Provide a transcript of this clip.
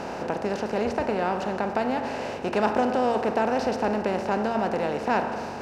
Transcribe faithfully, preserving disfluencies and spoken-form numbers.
El Partido Socialista, que llevamos en campaña y que más pronto que tarde se están empezando a materializar.